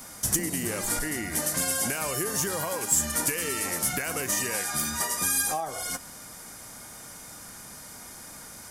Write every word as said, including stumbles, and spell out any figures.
D D F P. Now here's your host, Dave Dameshek. All right.